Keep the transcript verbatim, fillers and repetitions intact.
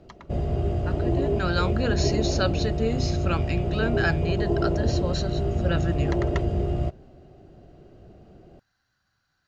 Aquitaine no longer received subsidies from England and needed other sources of revenue.